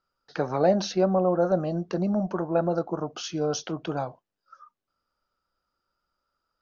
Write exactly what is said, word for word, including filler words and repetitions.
És que a València, malauradament, tenim un problema de corrupció estructural.